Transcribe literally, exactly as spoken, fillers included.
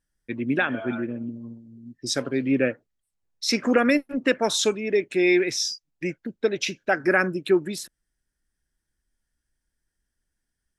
è di Milano, quindi non ti saprei dire. Sicuramente posso dire che di tutte le città grandi che ho visto,